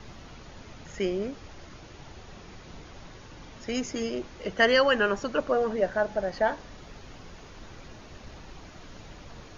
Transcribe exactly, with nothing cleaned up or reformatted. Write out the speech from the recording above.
Sí, sí, sí, estaría bueno, nosotros podemos viajar para allá.